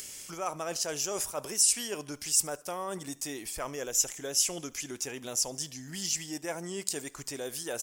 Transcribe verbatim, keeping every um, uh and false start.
Le boulevard Maréchal Joffre à Bressuire depuis ce matin. Il était fermé à la circulation depuis le terrible incendie du huit juillet dernier qui avait coûté la vie à